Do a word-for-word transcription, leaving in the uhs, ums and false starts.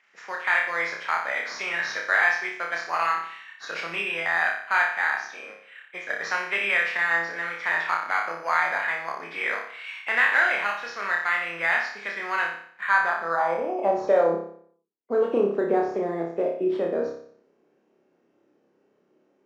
four categories of topics. You know, so for us, we focus a lot on social media, podcasting. We focus on video trends, and then we kind of talk about the why behind what we do. And that really helps us when we're finding guests because we want to have that variety. And so we're looking for guest scenarios that each of those